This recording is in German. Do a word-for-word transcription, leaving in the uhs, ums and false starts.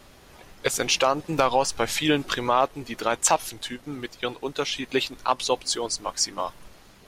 Es entstanden daraus bei vielen Primaten die drei Zapfentypen mit ihren unterschiedlichen Absorptionsmaxima.